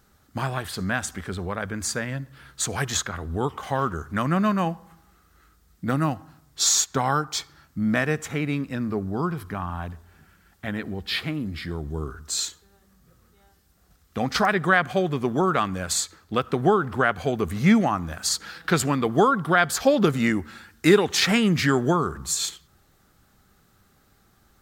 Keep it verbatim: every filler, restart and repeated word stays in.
My life's a mess because of what I've been saying, so I just got to work harder. No, no, no, no. No, no. Start meditating in the Word of God, and it will change your words. Don't try to grab hold of the Word on this. Let the Word grab hold of you on this. Because when the Word grabs hold of you, it'll change your words.